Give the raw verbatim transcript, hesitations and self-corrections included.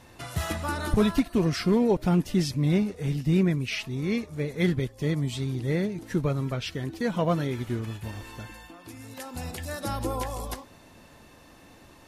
Politik duruşu, otantizmi, el değmemişliği ve elbette müziğiyle Küba'nın başkenti Havana'ya gidiyoruz bu hafta.